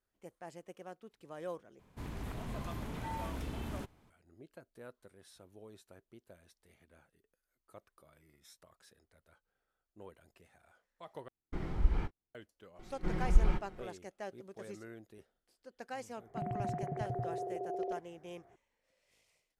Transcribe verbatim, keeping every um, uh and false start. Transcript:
että pääsee tekemään tutkivaa journalismia. No, mitä teatterissa voisi tai pitäisi tehdä katkaistaakseen tätä noidan kehää? Pakko täyttöasteita. Totta kai se on pakko laskea täyttöä, mutta siis myynti. Totta kai se on pakko laskea täyttöasteita, tota niin, niin